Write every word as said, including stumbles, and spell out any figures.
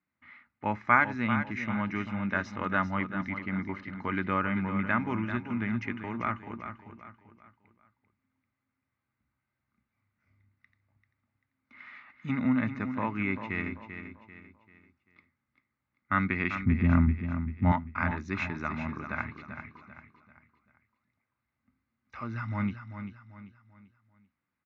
با فرض اینکه شما جزو اون دست آدم‌هایی بودید که میگفتید کل داراییم رو میدم، با روزتون دارین چطور برخورد میکنید؟ این اون اتفاقیه که من بهش میگم ما ارزش زمان رو درک نمی‌کنیم. تا زمانی